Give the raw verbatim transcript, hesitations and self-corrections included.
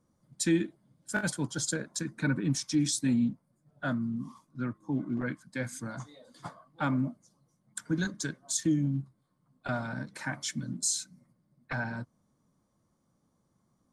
to first of all, just to, to kind of introduce the um, the report we wrote for DEFRA, um, we looked at two uh, catchments. Uh,